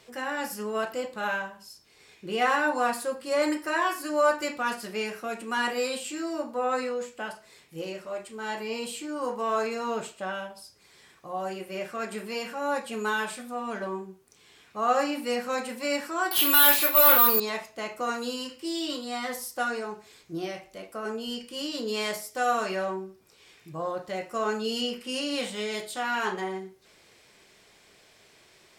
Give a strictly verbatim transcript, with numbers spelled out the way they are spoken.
Złoty pas, biała sukienka, złoty pas, wychodź Marysiu, bo już czas, wychodź Marysiu, bo już czas. Oj, wychodź, wychodź, masz wolą, oj, wychodź, wychodź, masz wolą, niech te koniki nie stoją, niech te koniki nie stoją, bo te koniki życzane